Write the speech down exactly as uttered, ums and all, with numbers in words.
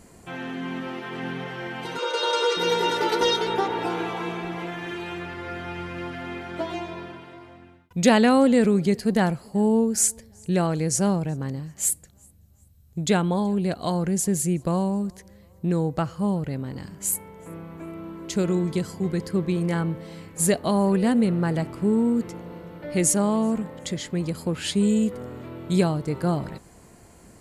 جلال روی تو در حسن لاله زار من است، جمال عارض زیبات نوبهار من است. چو روی خوب تو بینم ز عالم ملکوت، هزار چشمه خورشید یادگار